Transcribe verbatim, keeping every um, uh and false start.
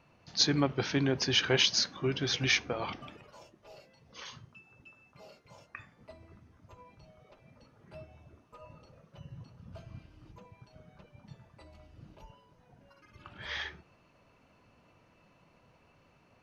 Zimmer befindet sich rechts. Grünes Licht beachten.